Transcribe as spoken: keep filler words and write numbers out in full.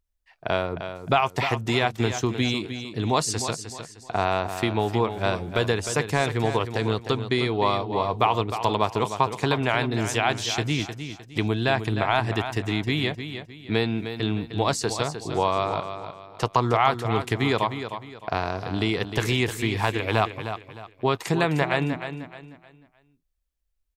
بعض تحديات منسوبي المؤسسة في موضوع بدل السكن، في موضوع التأمين الطبي وبعض المتطلبات الأخرى. تكلمنا عن الانزعاج الشديد لملاك المعاهد التدريبية من المؤسسة وتطلعاتهم الكبيرة للتغيير في هذه العلاقة. وتكلمنا عن